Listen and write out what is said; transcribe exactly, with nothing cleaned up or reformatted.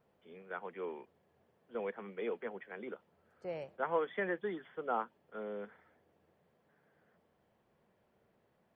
庭，然后就认为他们没有辩护权利了。对。然后现在这一次呢，嗯、呃，